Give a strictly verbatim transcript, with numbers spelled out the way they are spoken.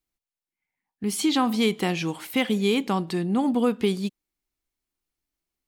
Le six janvier est un jour férié dans de nombreux pays.